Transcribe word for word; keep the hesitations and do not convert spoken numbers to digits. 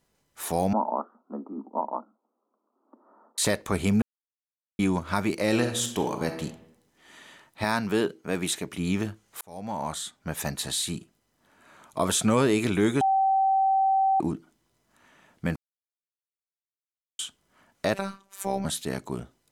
former os med liv og ånd. Sat på himlen har vi alle stor værdi. Herren ved, hvad vi skal blive, former os med fantasi. Og hvis noget ikke lykkes ud, men er der formes det af Gud.